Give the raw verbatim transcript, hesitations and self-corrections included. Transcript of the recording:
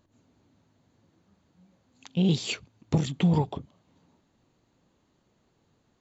эй придурок